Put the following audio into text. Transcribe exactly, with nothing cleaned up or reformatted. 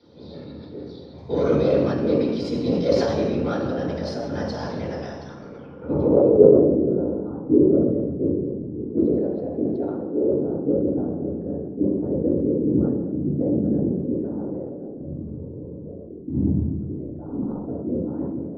और मेरे मन में भी किसी दिन ऐसा ही विमान बनाने का सपना जागने लगा था। विमान की डिजाइन बनाने के लिए कहा गया था।